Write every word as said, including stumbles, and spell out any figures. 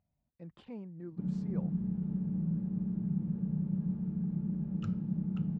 And Kane knew Lucille.